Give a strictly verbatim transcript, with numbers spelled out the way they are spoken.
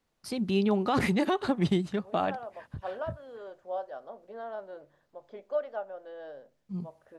지 미녀인가 그냥 미녀 말. 우리나라 막 발라드 좋아하지 않아? 우리나라는 막 길거리 가면은 음. 막 그